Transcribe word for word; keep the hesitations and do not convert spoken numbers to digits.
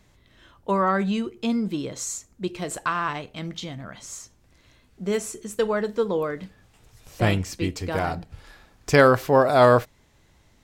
Or are you envious because I am generous? This is the word of the Lord. Thanks, Thanks be to God. God. Tara, for our